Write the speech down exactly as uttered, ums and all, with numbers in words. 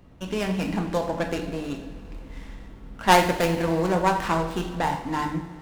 นี่ก็ยังเห็นทำตัวปกติดีใครจะไปรู้แล้วว่าเขาคิดแบบนั้น